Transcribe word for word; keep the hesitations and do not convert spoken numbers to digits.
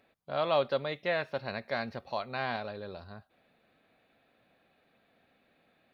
แล้วเราจะไม่แก้สถานการณ์เฉพาะหน้าอะไรเลยเหรอฮะ